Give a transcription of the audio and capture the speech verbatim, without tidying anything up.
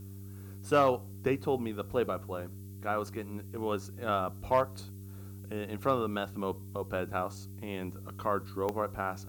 So they told me the play-by-play. Guy was getting it was uh, parked in front of the meth moped house, and a car drove right past.